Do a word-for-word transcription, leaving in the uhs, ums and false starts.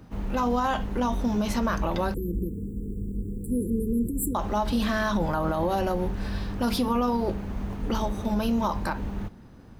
เราว่าเราคงไม่สมัครแล้วว่าสอบรอบที่ห้าของเราแล้วว่าเราเราคิดว่าเราเราคงไม่เหมาะกับ